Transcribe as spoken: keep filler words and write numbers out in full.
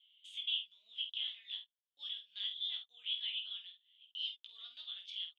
മനസ്സിനെ നോവിക്കാനുള്ള ഒരു നല്ല ഒഴികഴിവാണ് ഈ തുറന്നു പറച്ചില്.